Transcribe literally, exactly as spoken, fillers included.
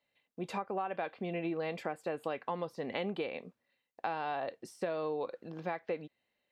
We talk a lot about community land trust as like almost an end game. Uh, so the fact that